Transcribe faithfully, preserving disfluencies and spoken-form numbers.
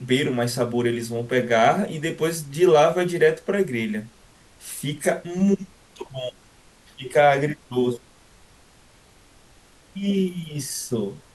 ver o mais sabor eles vão pegar e depois de lá vai direto para a grelha. Fica muito bom, fica agridoce. Isso.